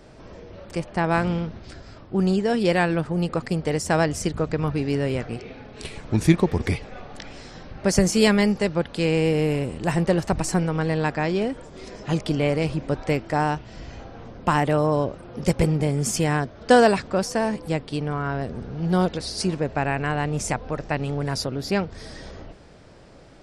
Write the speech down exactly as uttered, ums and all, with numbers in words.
que estaban unidos y eran los únicos que interesaba el circo que hemos vivido hoy aquí. ¿Un circo por qué? Pues sencillamente porque la gente lo está pasando mal en la calle, alquileres, hipotecas, paro, dependencia, todas las cosas, y aquí no, ha, no sirve para nada ni se aporta ninguna solución.